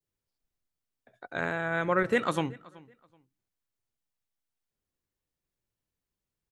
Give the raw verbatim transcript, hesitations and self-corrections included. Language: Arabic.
آه مرتين اظن.